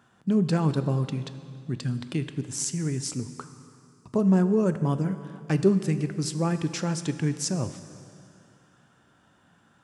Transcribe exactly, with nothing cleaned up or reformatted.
"No doubt about it," returned Kit with a serious look. "Upon my word, Mother, I don't think it was right to trust it to itself."